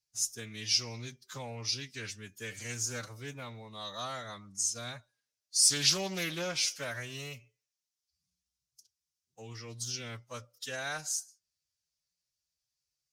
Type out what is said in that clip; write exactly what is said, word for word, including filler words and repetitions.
c'était mes journées de congé que je m'étais réservé dans mon horaire en me disant « Ces journées-là, je fais rien. » Aujourd'hui, j'ai un podcast.